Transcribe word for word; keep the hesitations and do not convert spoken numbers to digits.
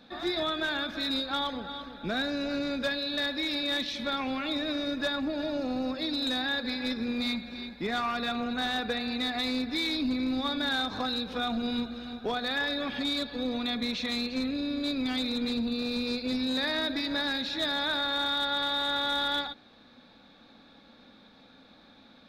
وما في الأرض من ذا الذي يشفع عنده إلا بإذنه يعلم ما بين أيديهم وما خلفهم ولا يحيطون بشيء من علمه إلا بما شاء.